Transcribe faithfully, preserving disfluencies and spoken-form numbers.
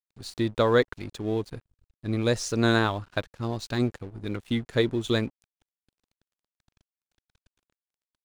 was steered directly towards her, and in less than an hour had cast anchor within a few cables' length.